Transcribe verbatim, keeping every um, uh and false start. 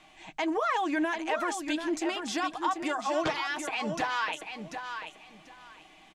And while you're not and ever speaking not to me, jump up your own ass and die. And die.